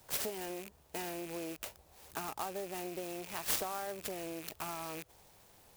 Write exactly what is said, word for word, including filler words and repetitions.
thin and weak, uh, other than being half-starved and um,